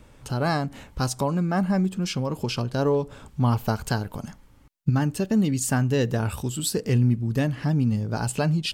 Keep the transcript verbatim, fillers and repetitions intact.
ترن، پس قانون من هم میتونه شما رو خوشحالتر و موفق‌تر کنه. منطق نویسنده در خصوص علمی بودن همینه و اصلا هیچ